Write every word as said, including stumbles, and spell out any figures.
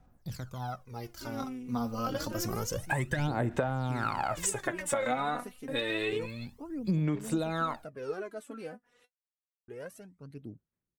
איך אתה, מה איתך, מה עבר עליך בזמן הזה? הייתה, הייתה הפסקה קצרה, נוצלה.